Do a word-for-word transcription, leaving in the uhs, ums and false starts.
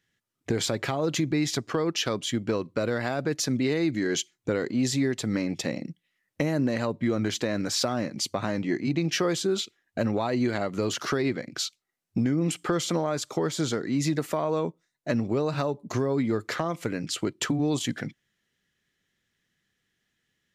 Their psychology-based approach helps you build better habits and behaviors that are easier to maintain. And they help you understand the science behind your eating choices and why you have those cravings. Noom's personalized courses are easy to follow and will help grow your confidence with tools you can